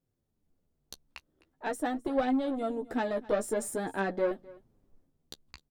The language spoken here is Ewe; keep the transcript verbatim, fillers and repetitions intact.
Asantewoa nye nyɔnu kalẽtɔ sesẽ aɖe.